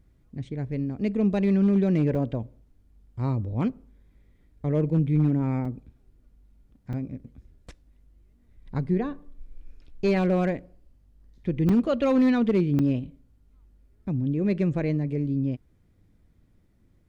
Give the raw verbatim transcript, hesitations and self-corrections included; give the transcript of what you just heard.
Así la fent, no. Negro un pari un ullo negroto. Ah, bon. Alors continue a, a, a curare. E allora, tutto nunca trovo un altro lignè. Ah, mon Dio, come che farei in quel lignè?